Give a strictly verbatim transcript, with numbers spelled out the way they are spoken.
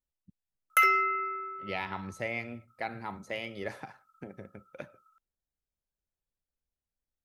Dạ hầm sen, canh hầm sen gì đó.